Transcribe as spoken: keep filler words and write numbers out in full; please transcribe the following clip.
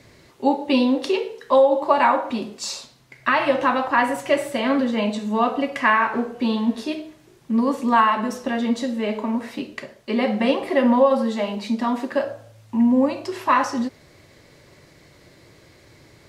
o Pink ou o Coral Peach. Aí eu tava quase esquecendo, gente, vou aplicar o Pink nos lábios pra gente ver como fica. Ele é bem cremoso, gente, então fica muito fácil de